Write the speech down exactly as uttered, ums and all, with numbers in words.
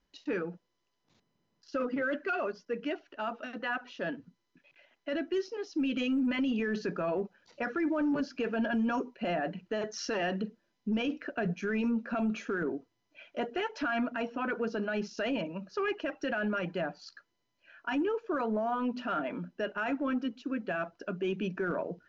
Two. So here it goes, the gift of adaption. At a business meeting many years ago, everyone was given a notepad that said, "Make a dream come true." At that time, I thought it was a nice saying, so I kept it on my desk. I knew for a long time that I wanted to adopt a baby girl